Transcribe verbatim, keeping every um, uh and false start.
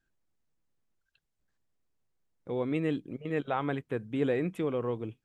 هو مين ال... مين اللي عمل التتبيلة، انتي ولا الراجل؟